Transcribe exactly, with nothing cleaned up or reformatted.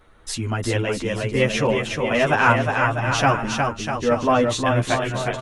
So you, my dear lady, dear sure, I ever am, and shall be, shall be, your obliged and affectionate